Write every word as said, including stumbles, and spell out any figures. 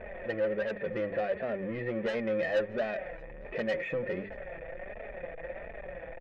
thing over the headset the entire time, using gaming as that connection piece.